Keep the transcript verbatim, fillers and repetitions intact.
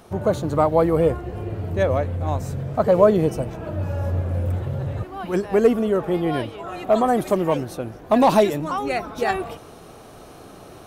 Questions about why you're here? Yeah, right, ask. Okay, why are you here today? We're, we're leaving the European Union. Uh, my name's Tommy Robinson. I'm not hating. Yeah, yeah.